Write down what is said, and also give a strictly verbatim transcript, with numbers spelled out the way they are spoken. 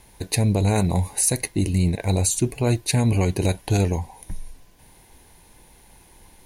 La ĉambelano sekvi lin al la supraj ĉambroj de la turo.